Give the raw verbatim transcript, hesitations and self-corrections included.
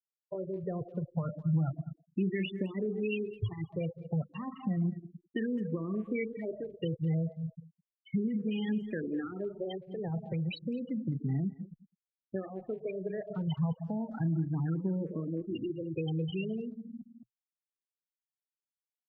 or they don't support growth. These are strategies, tactics, or actions that are wrong for your type of business, too advanced or not advanced enough for your stage of business. There are also things that are unhelpful, undesirable, or maybe even damaging.